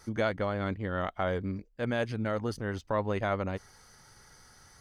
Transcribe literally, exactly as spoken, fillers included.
we've got going on here. I imagine our listeners probably have an idea